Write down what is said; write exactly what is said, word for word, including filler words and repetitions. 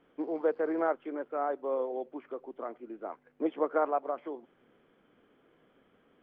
un veterinar cine să aibă o pușcă cu tranquilizant. Nici măcar la Brașov.